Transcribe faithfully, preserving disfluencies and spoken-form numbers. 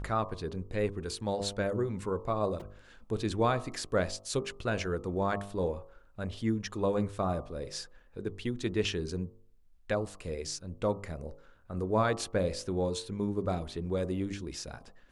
carpeted and papered a small spare room for a parlour, but his wife expressed such pleasure at the wide floor and huge glowing fireplace, at the pewter dishes and delf case and dog kennel, and the wide space there was to move about in where they usually sat,